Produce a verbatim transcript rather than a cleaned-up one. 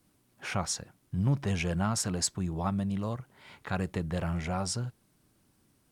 șase. Nu te jena să le spui oamenilor care te deranjează